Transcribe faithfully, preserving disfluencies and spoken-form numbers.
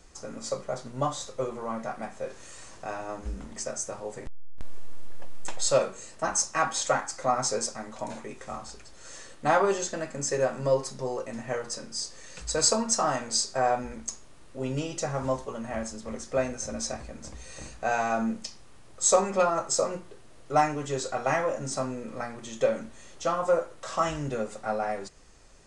then the subclass must override that method, um, because that's the whole thing. So that's abstract classes and concrete classes. Now we're just going to consider multiple inheritance. So sometimes um, we need to have multiple inheritance. We'll explain this in a second. Um, some class, some languages allow it and some languages don't. Java kind of allows it.